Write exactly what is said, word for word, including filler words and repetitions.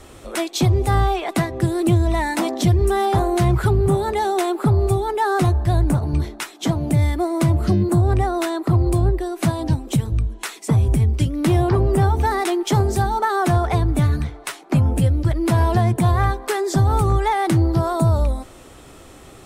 Đây trên tay ta cứ như là người chân mây. Oh, em không muốn đâu, em không muốn đó là cơn mộng trong đêm. Oh, em không muốn đâu, em không muốn cứ phải ngóng trông dạy thêm tình yêu nung nấu và đánh tròn gió. Bao lâu em đang tìm kiếm quyện bao lời ca quyến rũ lên ngô.